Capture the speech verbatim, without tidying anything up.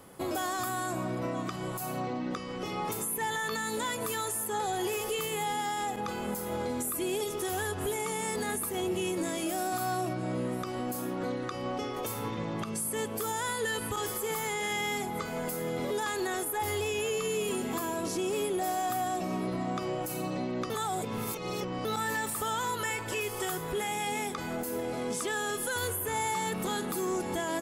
S'il te plaît, nasengi na yo. C'est toi le potier, nga nazali argile. Oh, moi la forme qui te plaît, je veux être tout à